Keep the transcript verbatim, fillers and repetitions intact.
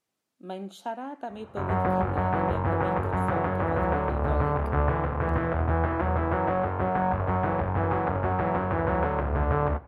Mae'n siarad am ei bywyd cynnar i mewn y meicroffon gyfarfod Nadolig.